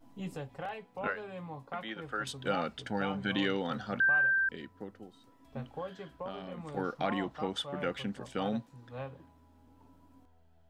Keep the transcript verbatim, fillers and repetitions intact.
Alright, be the first uh, tutorial video on how to a Pro Tools uh, for audio post-production for film.